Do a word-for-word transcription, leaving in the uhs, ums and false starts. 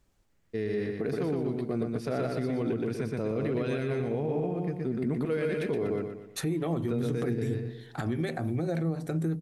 Eh, por eso como que cuando empezaba así como el presentador, igual era como, oh, que, que nunca lo habían hecho, weón. Sí, no, yo me sorprendí. Entonces, A mí me, a mí me agarró bastante